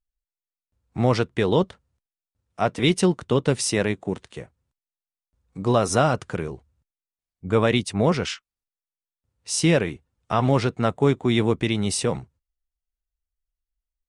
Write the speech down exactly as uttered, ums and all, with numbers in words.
«Может, пилот?» — ответил кто-то в серой куртке. Глаза открыл. «Говорить можешь?» «Серый, а может, на койку его перенесем?»